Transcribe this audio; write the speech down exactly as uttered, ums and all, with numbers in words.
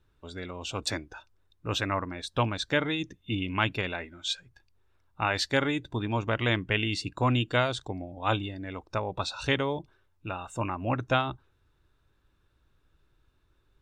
pues de los ochenta, los enormes Tom Skerritt y Michael Ironside. A Skerritt pudimos verle en pelis icónicas como Alien, el octavo pasajero, La zona muerta,